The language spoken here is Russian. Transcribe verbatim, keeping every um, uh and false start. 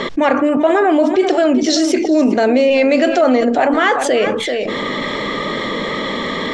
Марк, ну, по-моему, мы впитываем ежесекундно мегатонны информации.